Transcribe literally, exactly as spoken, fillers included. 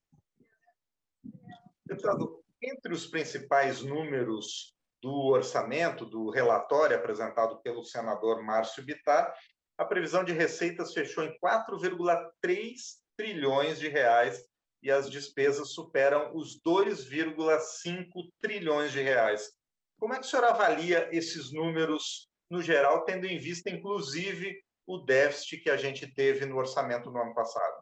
Deputado, entre os principais números do orçamento, do relatório apresentado pelo senador Márcio Bittar, a previsão de receitas fechou em quatro vírgula três trilhões de reais e as despesas superam os dois vírgula cinco trilhões de reais. Como é que o senhor avalia esses números no geral, tendo em vista, inclusive, o déficit que a gente teve no orçamento no ano passado?